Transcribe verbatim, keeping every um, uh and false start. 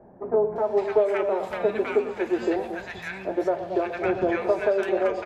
It all travels well in about thirty-six position, and the last jump is a crossover the next